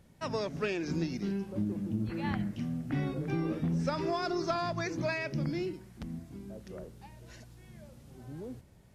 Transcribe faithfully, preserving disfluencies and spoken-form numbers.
A friend is needed. You got it. Someone who's always glad for me. That's right.